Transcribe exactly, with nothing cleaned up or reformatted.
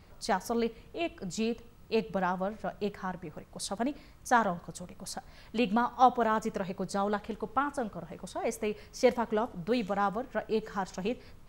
च्यासलले एक जित एक बराबर र एक हार बेहोरेको छ भने चार अङ्क जोडेको छ। लिगमा अपराजित रहेको जाउलाखेलको पाँच अङ्क रहेको छ। यस्तै शेर्पा क्लब दुई बराबर र एक हार सहित